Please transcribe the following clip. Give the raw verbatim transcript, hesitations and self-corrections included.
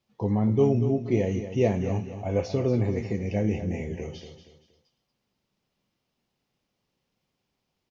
Comandó un buque haitiano a las órdenes de generales negros.